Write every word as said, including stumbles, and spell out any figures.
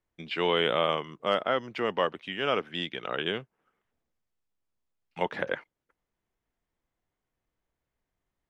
Enjoy, um, I, I'm enjoying barbecue. You're not a vegan, are you? Okay.